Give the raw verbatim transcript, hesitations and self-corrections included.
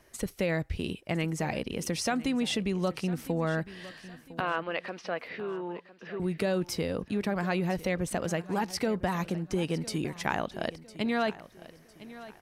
to therapy and anxiety? Is there something we should be looking for um, when it comes to like who who we go to? You were talking about how you had a therapist that was like, let's go back and dig into your childhood. And you're like,